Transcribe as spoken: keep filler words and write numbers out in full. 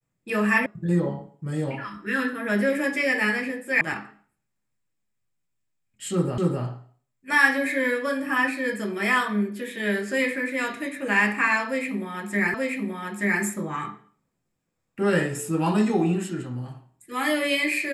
有还是没有，没有，没有凶手？就是说这个男的是自然的，是的，是的，那就是问他是怎么样，就是所以说是要推出来他为什么自然为什么自然死亡？对，死亡的诱因是什么？死亡诱因是